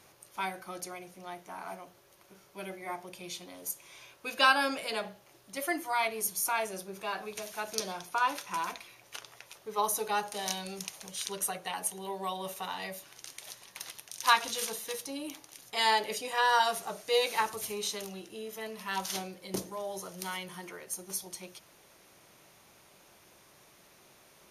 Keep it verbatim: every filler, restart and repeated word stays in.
fire codes or anything like that. I don't, whatever your application is. We've got them in a different varieties of sizes. We've got we got, got them in a five pack. We've also got them, which looks like that. It's a little roll of five. Packages of fifty. And if you have a big application, we even have them in rolls of nine hundred. So this will take